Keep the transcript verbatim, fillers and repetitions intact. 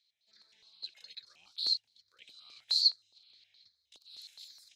Is it breaking rocks? Breaking rocks.